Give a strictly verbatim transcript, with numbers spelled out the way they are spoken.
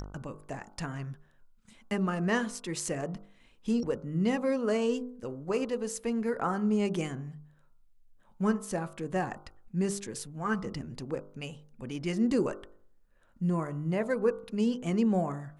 about that time. And my master said he would never lay the weight of his finger on me again. Once after that, mistress wanted him to whip me, but he didn't do it, nor never whipped me any more.